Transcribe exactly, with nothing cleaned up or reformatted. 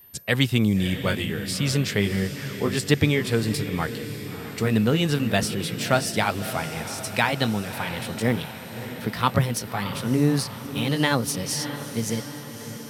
Everything you need, whether you're a seasoned trader or just dipping your toes into the market. Join the millions of investors who trust Yahoo Finance to guide them on their financial journey. For comprehensive financial news and analysis, visit